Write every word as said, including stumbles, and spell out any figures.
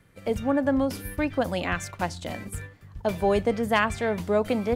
is one of the most frequently asked questions. Avoid the disaster of broken dishes